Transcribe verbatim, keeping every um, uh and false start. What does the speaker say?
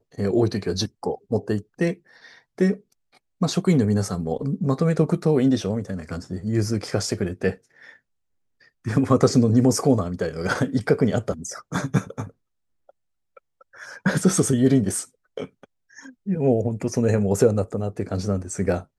えー多い時はじゅっこ持って行って、で、まあ、職員の皆さんもまとめておくといいんでしょみたいな感じで融通聞かせてくれて、でも私の荷物コーナーみたいのが一角にあったんですよ。そうそうそう、緩いんです。いやもう本当その辺もお世話になったなっていう感じなんですが、